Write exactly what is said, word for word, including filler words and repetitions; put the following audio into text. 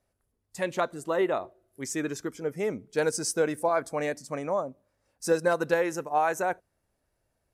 Ten chapters later, we see the description of him. Genesis thirty-five, twenty-eight to twenty-nine. It says, now the days of Isaac